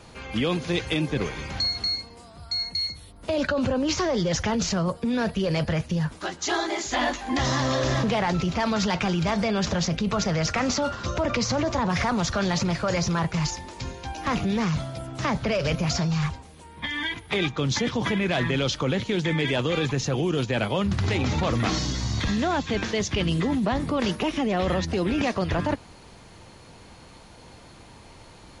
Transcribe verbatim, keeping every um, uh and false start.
y once en Teruel. El compromiso del descanso no tiene precio. Colchones Aznar. Garantizamos la calidad de nuestros equipos de descanso porque solo trabajamos con las mejores marcas. Aznar, atrévete a soñar. El Consejo General de los Colegios de Mediadores de Seguros de Aragón te informa. No aceptes que ningún banco ni caja de ahorros te obligue a contratar